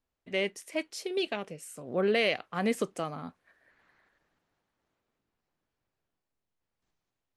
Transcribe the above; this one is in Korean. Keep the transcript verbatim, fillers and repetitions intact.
내 새 취미가 됐어. 원래 안 했었잖아.